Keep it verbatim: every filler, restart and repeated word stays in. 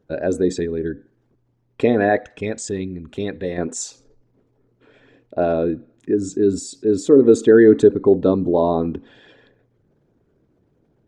uh, as they say later, can't act, can't sing, and can't dance, uh, is is is sort of a stereotypical dumb blonde.